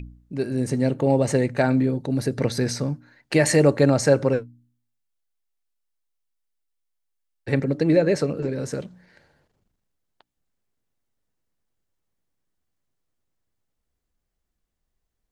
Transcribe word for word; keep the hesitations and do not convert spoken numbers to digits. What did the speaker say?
de, de enseñar cómo va a ser el cambio, cómo es el proceso, qué hacer o qué no hacer. Por ejemplo, no tengo idea de eso, ¿no? Debería de hacer.